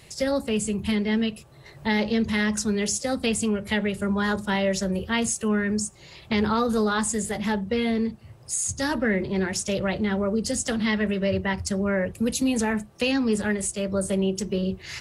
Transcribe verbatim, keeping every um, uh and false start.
Still facing pandemic uh, impacts, when they're still facing recovery from wildfires and the ice storms and all of the losses that have been stubborn in our state right now, where we just don't have everybody back to work, which means our families aren't as stable as they need to be.